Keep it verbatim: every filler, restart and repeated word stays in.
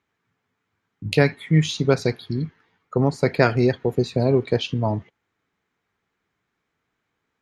Gaku Shibasaki commence sa carrière professionnelle au Kashima Antlers.